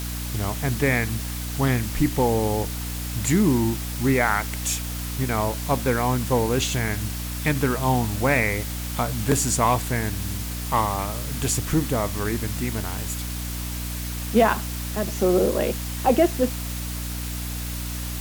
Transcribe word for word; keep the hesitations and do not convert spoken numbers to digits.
you know, and then when people do react, you know, of their own volition in their own way, uh, this is often uh, disapproved of or even demonized. Yeah, absolutely. I guess the